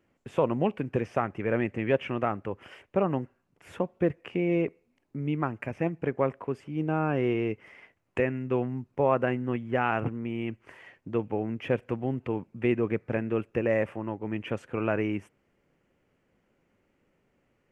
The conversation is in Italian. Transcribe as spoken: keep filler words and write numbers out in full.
sono molto interessanti, veramente, mi piacciono tanto, però non so perché mi manca sempre qualcosina e tendo un po' ad annoiarmi. Dopo un certo punto vedo che prendo il telefono, comincio a scrollare